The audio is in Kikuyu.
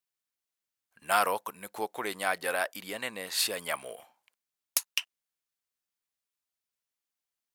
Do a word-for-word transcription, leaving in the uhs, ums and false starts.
Narok nĩkuo kũrĩ nyanjara iria nene cia nyamũ.